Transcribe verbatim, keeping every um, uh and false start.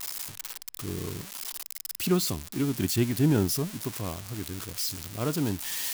그 필요성 이런 것들이 제기되면서 입법화하게 될 것 같습니다. 말하자면